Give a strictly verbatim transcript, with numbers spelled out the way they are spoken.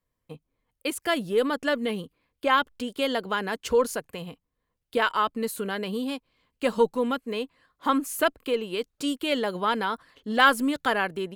اس کا یہ مطلب نہیں کہ آپ ٹیکے لگوانا چھوڑ سکتے ہیں۔ کیا آپ نے سنا نہیں ہے کہ حکومت نے ہم سب کے لیے ٹیکے لگوانا لازمی قرار دے دیا؟